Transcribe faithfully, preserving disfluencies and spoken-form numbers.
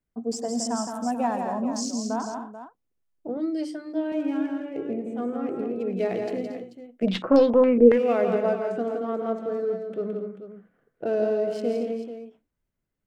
Bu senin şansına geldi. Onun dışında? Onun dışında, yani, insanlar iyi gibi. Gerçi gıcık olduğum biri vardı. Bak, sana onu anlatmayı unuttum. Eee, şey